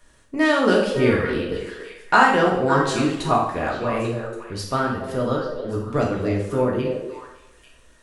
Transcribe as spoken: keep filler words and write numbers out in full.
Now look here, Edith. I don't want you to talk that way, responded Philip with brotherly authority.